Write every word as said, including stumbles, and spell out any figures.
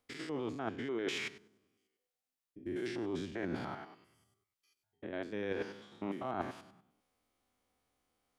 Yeshua was not Jewish. Yeshua was Gentile. And I said, fine.